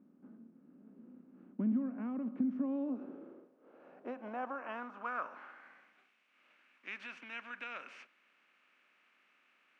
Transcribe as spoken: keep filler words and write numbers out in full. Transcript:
When you're out of control, it never ends well. It just never does.